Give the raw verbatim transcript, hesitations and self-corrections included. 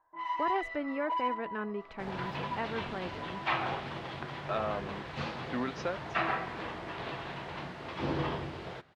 What has been your favorite non-league tournament you've ever played in? Um, dual set.